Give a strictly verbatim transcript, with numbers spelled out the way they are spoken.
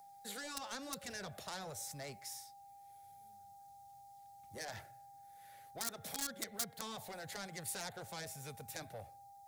Israel, I'm looking at a pile of snakes. Yeah. Where the poor get ripped off when they're trying to give sacrifices at the temple.